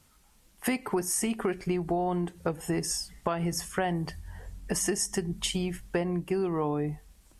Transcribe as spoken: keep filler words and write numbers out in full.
Vic was secretly warned of this by his friend, Assistant Chief Ben Gilroy.